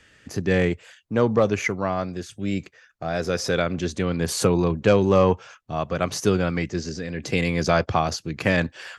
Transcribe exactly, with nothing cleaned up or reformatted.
today. No brother Sharon this week. Uh, as I said, I'm just doing this solo dolo, uh, but I'm still going to make this as entertaining as I possibly can.